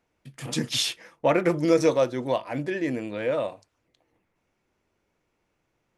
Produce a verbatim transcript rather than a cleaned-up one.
갑자기 와르르 무너져 가지고 안 들리는 거예요.